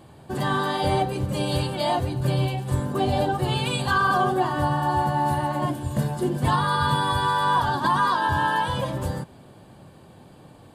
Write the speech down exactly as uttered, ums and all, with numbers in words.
Not everything, everything will be alright tonight.